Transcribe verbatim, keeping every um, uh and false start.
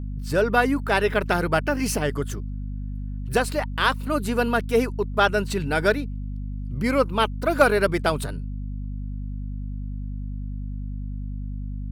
जलवायु कार्यकर्ताहरूबाट रिसाएको छु जसले आफ्नो जीवनमा केही उत्पादनशील नगरी विरोध मात्र गरेर बिताउँछन्।